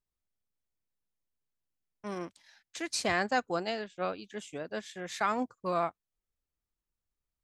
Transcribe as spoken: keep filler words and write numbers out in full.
嗯，之前在国内的时候一直学的是商科。